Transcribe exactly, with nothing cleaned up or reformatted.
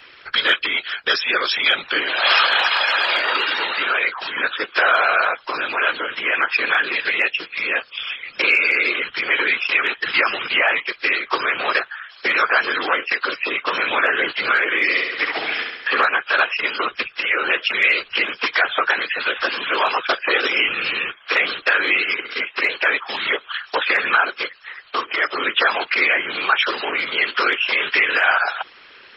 Pinetti decía lo siguiente: el veintinueve de julio se está conmemorando el Día Nacional de V I H SIDA. Eh, el primero de diciembre es el Día Mundial que se conmemora, pero acá en Uruguay se, se conmemora el veintinueve de julio. Se van a estar haciendo testeos de H I V, que en este caso acá en el Centro de Salud lo vamos a hacer el treinta de julio, o sea el martes, porque aprovechamos que hay un mayor movimiento de gente en la